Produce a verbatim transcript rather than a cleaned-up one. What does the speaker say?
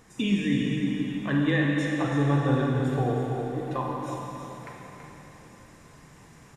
Easy, and yet I've never done it before, he thought.